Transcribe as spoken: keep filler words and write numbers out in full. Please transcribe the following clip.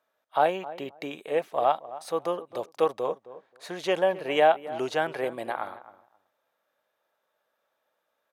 I T T F ᱟᱜ ᱥᱚᱫᱚᱨ ᱫᱚᱯᱛᱚᱨ ᱫᱚ ᱥᱩᱭᱡᱟᱨᱞᱮন্ড ᱨᱮᱭᱟᱜ ᱞᱩᱡᱟᱱ ᱨᱮ ᱢᱮᱱᱟᱜᱼᱟ ᱾